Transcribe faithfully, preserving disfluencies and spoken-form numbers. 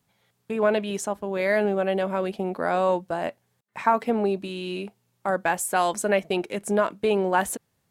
We want to be self-aware and we want to know how we can grow, but how can we be our best selves? And I think it's not being less